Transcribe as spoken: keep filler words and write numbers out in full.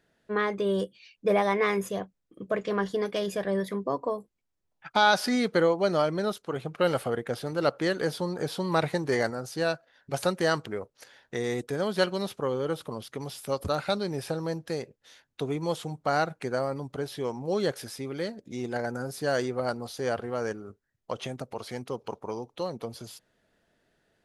Más de, de la ganancia, porque imagino que ahí se reduce un poco. Ah, sí, pero bueno, al menos, por ejemplo, en la fabricación de la piel es un, es un margen de ganancia bastante amplio. Eh, tenemos ya algunos proveedores con los que hemos estado trabajando. Inicialmente tuvimos un par que daban un precio muy accesible y la ganancia iba, no sé, arriba del ochenta por ciento por ciento por producto. Entonces,